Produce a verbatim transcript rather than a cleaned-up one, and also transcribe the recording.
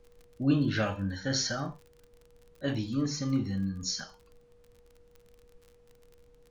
Win ijeṛṛben tasa, ad yens anida nensa.